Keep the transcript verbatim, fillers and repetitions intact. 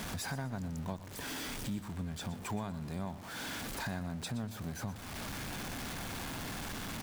살아가는 것, 이 부분을 저 좋아하는데요. 다양한 채널 속에서